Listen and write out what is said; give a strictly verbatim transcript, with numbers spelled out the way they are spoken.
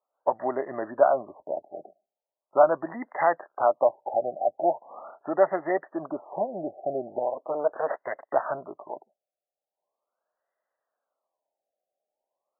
obwohl er immer wieder eingesperrt wurde. Seine Beliebtheit tat das keinen Abbruch, so dass er selbst im Gefängnis von den Wärtern mit Respekt behandelt wurde.